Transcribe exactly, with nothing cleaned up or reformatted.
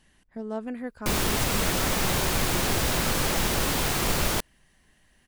Her love and her confidence.